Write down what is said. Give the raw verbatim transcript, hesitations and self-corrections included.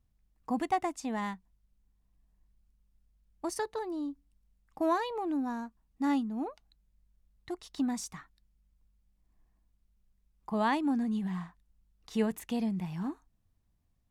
子豚たちは、お外に怖いものはないの？と聞きました。怖いものには気をつけるんだよ。